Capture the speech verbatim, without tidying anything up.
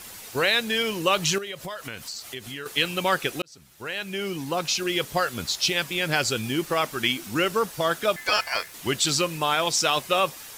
Brand new luxury apartments. If you're in the market, listen. Brand new luxury apartments. Champion has a new property, River Park of, which is a mile south of